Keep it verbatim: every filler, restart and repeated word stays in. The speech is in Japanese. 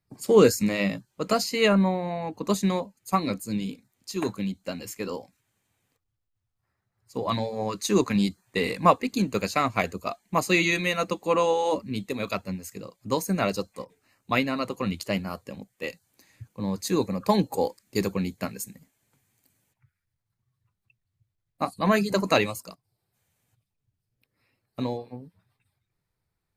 そうですね。私、あの、今年のさんがつに中国に行ったんですけど、そう、あの、中国に行って、まあ、北京とか上海とか、まあ、そういう有名なところに行ってもよかったんですけど、どうせならちょっとマイナーなところに行きたいなって思って、この中国の敦煌っていうところに行ったんですね。あ、名前聞いたことありますか？あの、